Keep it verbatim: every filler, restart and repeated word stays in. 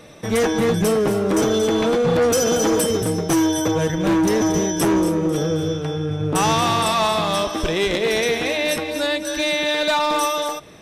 कर्म प्रयत्न केला